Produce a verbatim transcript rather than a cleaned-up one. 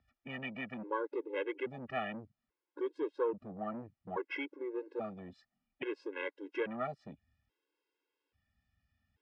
In a given market at a given time, goods are sold to one more cheaply than to others. It is an act of generosity.